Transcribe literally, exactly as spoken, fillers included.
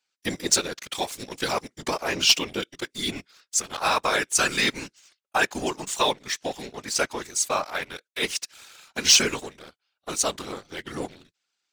im Internet getroffen und wir haben über eine Stunde über ihn, seine Arbeit, sein Leben, Alkohol und Frauen gesprochen und ich sage euch, es war eine echt, eine schöne Runde. Alles andere wäre gelogen.